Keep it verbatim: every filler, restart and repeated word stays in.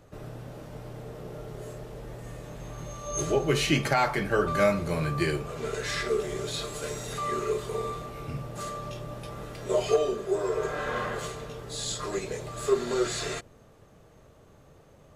What was she cocking her gun gonna do? I'm gonna show you something beautiful. Hmm. The whole world screaming for mercy.